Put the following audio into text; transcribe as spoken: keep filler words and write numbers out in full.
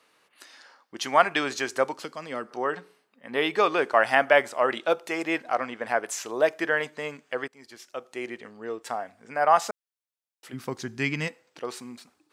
What you want to do is just double click on the artboard. And there you go. Look, our handbag's already updated. I don't even have it selected or anything. Everything's just updated in real time. Isn't that awesome? If you folks are digging it, throw some